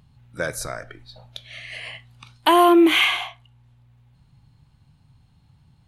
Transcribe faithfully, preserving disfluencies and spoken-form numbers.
that side piece? Um,